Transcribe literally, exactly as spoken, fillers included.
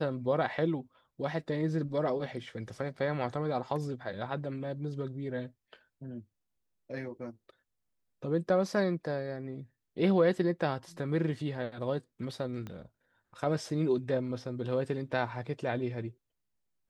بورق حلو، واحد تاني ينزل بورق وحش، فانت فاهم، فهي معتمد على حظي بح- لحد ما بنسبة كبيرة يعني. مم. ايوه فاهم. طب انت مثلا، انت يعني ايه هوايات اللي انت هتستمر فيها لغاية مثلا خمس سنين قدام، مثلا بالهوايات اللي انت حكيت لي عليها دي؟